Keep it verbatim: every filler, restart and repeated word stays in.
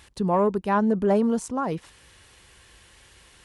Tomorrow began the blameless life.